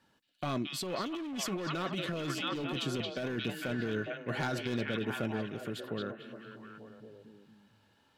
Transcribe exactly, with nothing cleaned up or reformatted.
Um, so I'm giving this award not because Jokic is a better defender or has been a better defender over the first quarter.